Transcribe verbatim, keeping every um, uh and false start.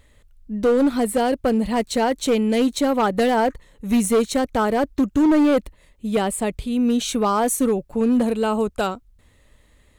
दोन हजार पंधराच्या चेन्नईच्या वादळात विजेच्या तारा तुटू नयेत यासाठी मी श्वास रोखून धरला होता.